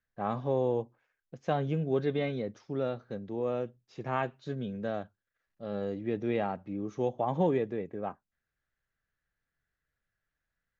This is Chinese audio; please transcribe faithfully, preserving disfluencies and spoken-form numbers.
然后像英国这边也出了很多其他知名的呃乐队啊，比如说皇后乐队，对吧？